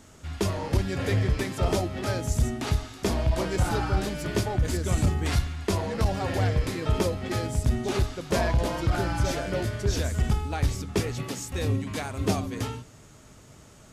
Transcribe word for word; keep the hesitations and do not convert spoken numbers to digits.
When you're thinking things are hopeless, when they're slipping, losing focus, it's gonna be. You know how whack being broke is, but with the bag comes a good take notice. Check. Life's a bitch, but still you gotta love it.